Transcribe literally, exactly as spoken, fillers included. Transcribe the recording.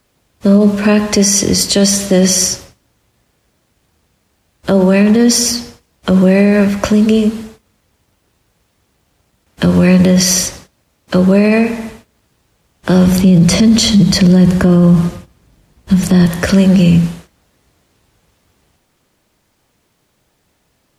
The whole practice is just this awareness, aware of clinging, awareness, aware of the intention to let go of that clinging.